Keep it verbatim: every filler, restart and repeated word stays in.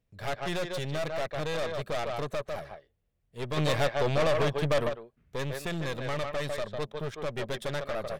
ଘାଟିର ଚିନାର କାଠରେ ଅଧିକ ଆର୍ଦ୍ରତା ଥାଏ ଏବଂ ଏହା କୋମଳ ହୋଇଥିବାରୁ ପେନ୍ସିଲ ନିର୍ମାଣ ପାଇଁ ସର୍ବୋତ୍କୃଷ୍ଟ ବିବେଚନା କରାଯାଏ।